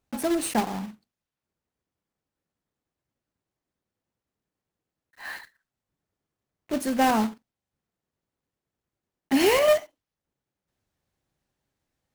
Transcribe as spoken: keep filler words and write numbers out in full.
这么少啊？不知道。哎，